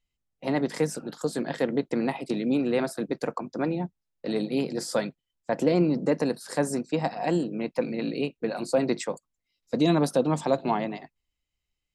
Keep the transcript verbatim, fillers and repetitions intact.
هنا بيتخصم بيتخصم اخر بت من ناحيه اليمين اللي هي مثلا البت رقم تمانية للايه للساين، فتلاقي ان الداتا اللي بتتخزن فيها اقل من الت... من الايه بالانسايند تشار. فدي انا بستخدمها في حالات معينه يعني.